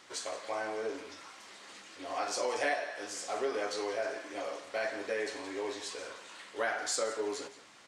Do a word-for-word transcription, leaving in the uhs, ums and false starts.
start playing with it. And, you know, I just always had it. It's, I really, I just always had it. You know, back in the days when we always used to rap in circles and